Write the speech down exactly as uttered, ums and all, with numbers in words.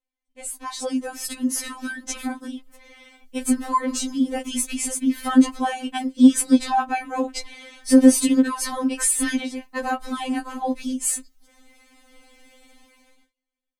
especially those students who learn differently. It's important to me that these pieces be fun to play and easily taught by rote, so the student goes home excited about playing a cool piece.